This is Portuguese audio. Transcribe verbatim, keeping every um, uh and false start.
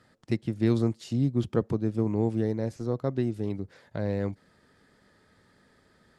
ter que ver os antigos pra poder ver o novo, e aí nessas eu acabei vendo é, um